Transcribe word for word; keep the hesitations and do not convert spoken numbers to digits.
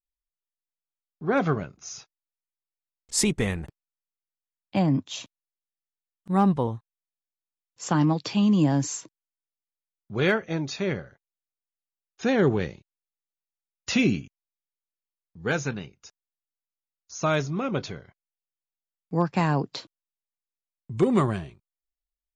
Reverence. Seep in. Inch. Rumble. Simultaneous. Wear and tear. Fairway. Tee. Resonate. Seismometer. Workout. Boomerang.